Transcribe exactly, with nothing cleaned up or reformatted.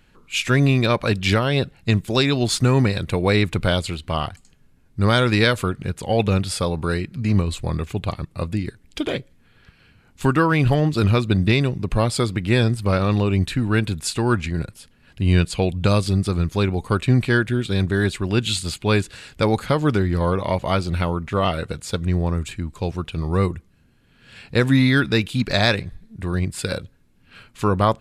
stringing up a giant inflatable snowman to wave to passersby. No matter the effort, it's all done to celebrate the most wonderful time of the year, today. For Doreen Holmes and husband Daniel, the process begins by unloading two rented storage units. The units hold dozens of inflatable cartoon characters and various religious displays that will cover their yard off Eisenhower Drive at seventy-one oh two Culverton Road. Every year, they keep adding, Doreen said. For about